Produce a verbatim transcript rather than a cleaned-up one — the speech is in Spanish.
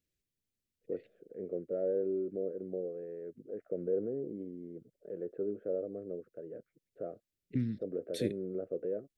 Pues encontrar el, mo- el modo de esconderme y el hecho de usar armas me gustaría. O sea, por Mm, ejemplo, estás sí, en la azotea